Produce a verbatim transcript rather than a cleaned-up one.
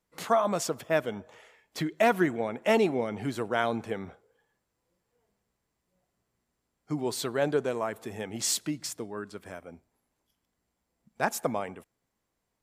promise of heaven to everyone, anyone who's around him, who will surrender their life to him. He speaks the words of heaven. That's the mind of